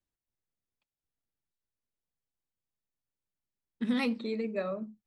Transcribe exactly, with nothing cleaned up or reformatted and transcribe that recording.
Ai, que legal.